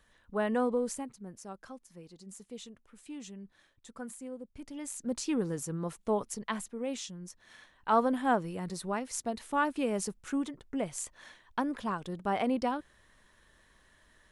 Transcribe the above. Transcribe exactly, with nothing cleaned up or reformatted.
where noble sentiments are cultivated in sufficient profusion to conceal the pitiless materialism of thoughts and aspirations, Alvan Hervey and his wife spent five years of prudent bliss, unclouded by any doubt